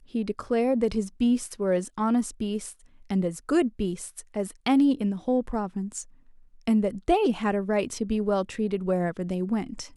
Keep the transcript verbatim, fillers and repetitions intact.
He declared that his beasts were as honest beasts and as good beasts as any in the whole province, and that they had a right to be well treated wherever they went.